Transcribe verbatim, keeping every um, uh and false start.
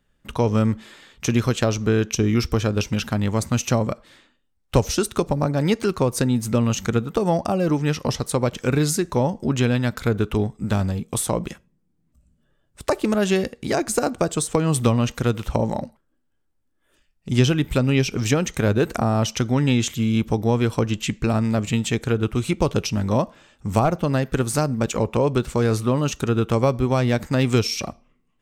czyli chociażby czy już posiadasz mieszkanie własnościowe. To wszystko pomaga nie tylko ocenić zdolność kredytową, ale również oszacować ryzyko udzielenia kredytu danej osobie. W takim razie, jak zadbać o swoją zdolność kredytową? Jeżeli planujesz wziąć kredyt, a szczególnie jeśli po głowie chodzi Ci plan na wzięcie kredytu hipotecznego, warto najpierw zadbać o to, by Twoja zdolność kredytowa była jak najwyższa.